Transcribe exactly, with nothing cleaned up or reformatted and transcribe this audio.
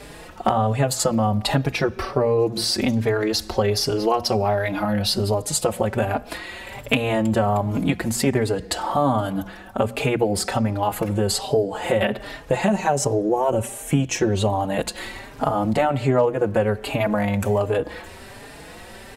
Uh, we have some um, temperature probes in various places, lots of wiring harnesses, lots of stuff like that. And um, you can see there's a ton of cables coming off of this whole head. The head has a lot of features on it. Um, down here, I'll get a better camera angle of it.